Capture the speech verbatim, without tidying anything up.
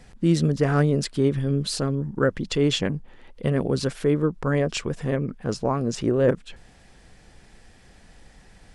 These medallions gave him some reputation, and it was a favorite branch with him as long as he lived.